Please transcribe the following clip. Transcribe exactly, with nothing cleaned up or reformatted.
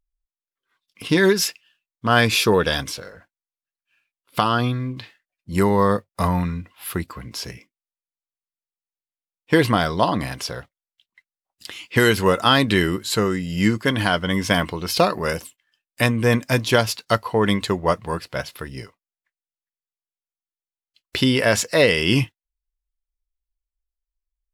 Here's my short answer. Find your own frequency. Here's my long answer. Here's what I do so you can have an example to start with, and then adjust according to what works best for you. P S A